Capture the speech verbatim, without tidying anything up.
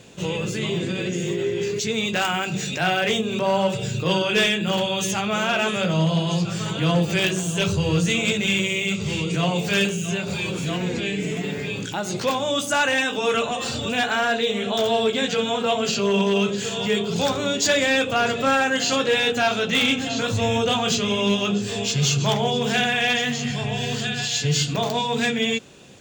چیدن در این باغ گل نو ثمرم را یا فز خوزینی یا فز از کوثر قرآن علی آیه جدا شد یک غنچه پرپر شده تقدیم خدا شد شش ماه شش ماه می